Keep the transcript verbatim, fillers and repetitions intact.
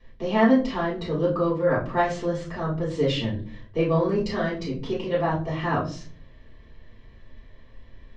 They haven't time to look over a priceless composition. They've only time to kick it about the house.